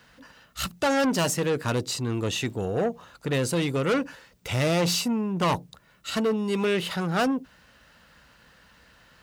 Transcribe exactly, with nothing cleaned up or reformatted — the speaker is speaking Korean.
합당한 자세를 가르치는 것이고 그래서 이거를 대신덕, 하느님을 향한